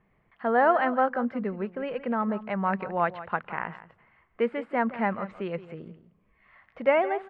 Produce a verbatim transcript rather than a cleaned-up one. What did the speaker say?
Hello and welcome to the weekly Economic and Market Watch podcast. This is Sam Kem of C F C. Today, let's